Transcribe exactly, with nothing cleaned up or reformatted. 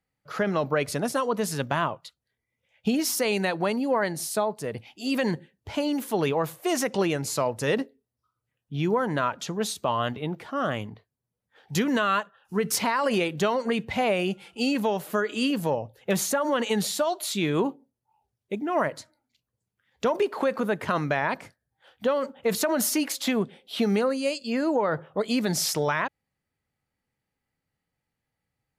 criminal breaks in. That's not what this is about. He's saying that when you are insulted, even painfully or physically insulted, you are not to respond in kind. Do not retaliate. Don't repay evil for evil. If someone insults you, ignore it. Don't be quick with a comeback. Don't, if someone seeks to humiliate you or, or even slap